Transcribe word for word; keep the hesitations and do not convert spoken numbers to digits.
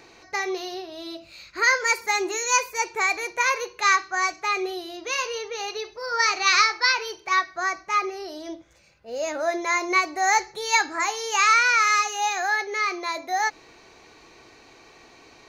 हम संजरे से थर थर का पतनी बेरी बेरी पुअरा बरिता पतनी ए हो ननदो के भैया ए हो ननदो।